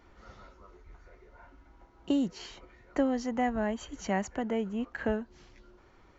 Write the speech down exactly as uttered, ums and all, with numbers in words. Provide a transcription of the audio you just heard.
ich тоже давай сейчас подойди к